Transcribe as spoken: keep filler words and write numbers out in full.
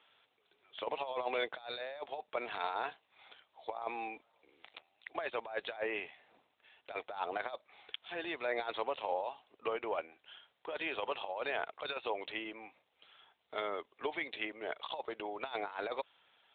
สปท.ดำเนินการแล้วพบปัญหาความไม่สบายใจต่างๆนะครับให้รีบรายงานสปท.โดยด่วนเพื่อที่สปท.เนี่ยก็จะส่งทีมเอ่อลูฟวิ่งทีมเนี่ยเข้าไปดูหน้างานแล้วก็